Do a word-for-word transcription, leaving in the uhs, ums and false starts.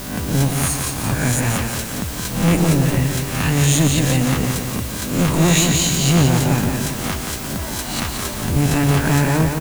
Minimale, ale żyć będę i głosić dzień Pana. Nie Panu karał?